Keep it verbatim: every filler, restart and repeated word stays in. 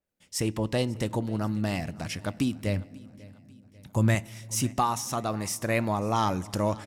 Sei potente come una merda, cioè capite? Come si passa da un estremo all'altro,